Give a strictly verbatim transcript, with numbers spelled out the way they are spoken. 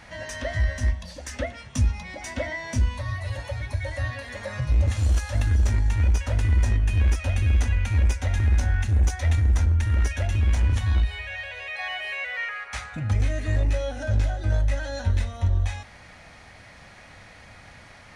देर न